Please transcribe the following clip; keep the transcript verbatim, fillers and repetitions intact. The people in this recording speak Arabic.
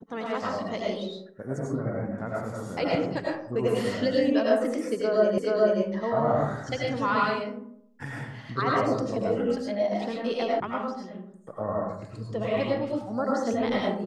انت ما ينفعش تشوفها ايه. لازم يكون غني، انت عارفه لازم ايوه ظروف بجد يعني. لازم يبقى ماسك السيجاره يعني اللي هو اه شكل معين. عارف كنت بحب له مس- آه، افلام ايه قوي؟ عمر وسلمى. اه انت كنت كنت بحبه في عمر وسلمى قوي.